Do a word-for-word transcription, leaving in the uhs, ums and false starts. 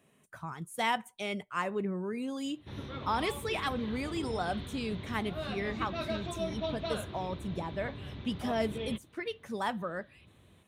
concept, and I would really, honestly, I would really love to kind of hear how Q T put this all together because it's pretty clever.